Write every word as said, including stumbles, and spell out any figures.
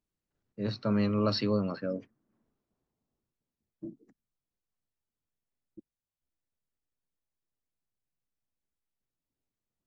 Eso también la sigo demasiado.